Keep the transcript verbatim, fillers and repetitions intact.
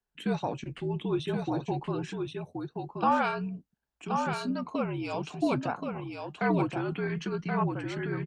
最好去多做一些回头客，做一些回头客。当然，就是新的客人也要拓展嘛。但是我觉得对于这个店本身，对于